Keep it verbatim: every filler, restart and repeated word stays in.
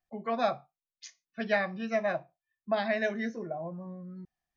กูก็แบบพยายามที่จะแบบมาให้เร็วที่สุดแล้วมึง